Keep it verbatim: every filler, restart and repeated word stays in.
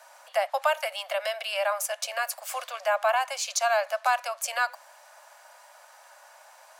O parte dintre membrii erau însărcinați cu furtul de aparate și cealaltă parte obținea